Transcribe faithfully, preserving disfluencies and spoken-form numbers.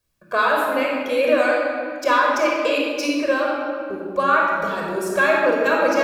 काळफुडें केरळ, च्याचें एक चिक्र उपाट धादोसकाय भरता म्हज्यान.